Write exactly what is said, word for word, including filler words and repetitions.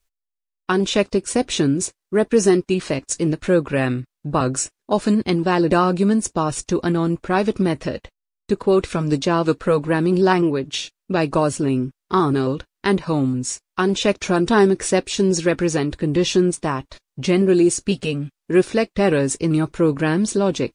Unchecked exceptions represent defects in the program, bugs, often invalid arguments passed to a non-private method. To quote from the Java programming language, by Gosling, Arnold, and Holmes, unchecked runtime exceptions represent conditions that, generally speaking, reflect errors in your program's logic.